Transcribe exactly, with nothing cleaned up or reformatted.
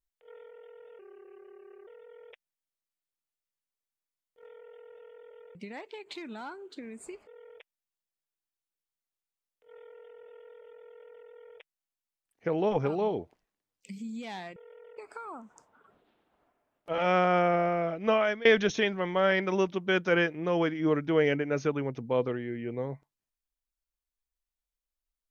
Did I take too long to receive? Hello, hello. Um, yeah, your call. Uh, no, I may have just changed my mind a little bit. I didn't know what you were doing. I didn't necessarily want to bother you, you know?